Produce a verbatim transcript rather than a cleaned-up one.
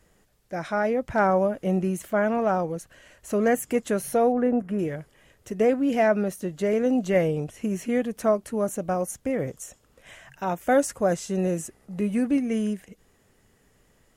the higher power in these final hours. So let's get your soul in gear. Today we have Mister Jalen James. He's here to talk to us about spirits. Our first question is, do you believe